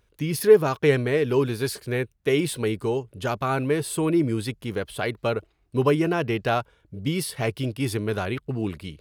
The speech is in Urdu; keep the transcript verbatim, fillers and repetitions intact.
تیسرے واقعہ میں لوُلزسک نے تییس مئی کو جاپان میں سونی میوزک کی ویب سائٹ پر مبینہ ڈیٹا بیس ہیکنگ کی ذمہ داری قبول کی۔